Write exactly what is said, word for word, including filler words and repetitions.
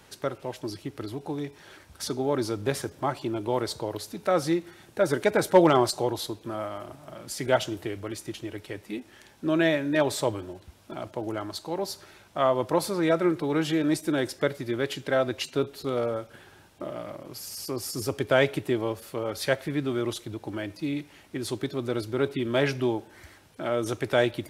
експерт точно за хиперзвукови, се говори за десет мах и нагоре скорости. Тази, тази ракета е с по-голяма скорост от на сегашните балистични ракети, но не, не особено по-голяма скорост. А, въпросът за ядреното оръжие, наистина експертите вече трябва да четат а, а, с, с запитайките в а, всякакви видове руски документи и да се опитват да разберат и между а, запитайките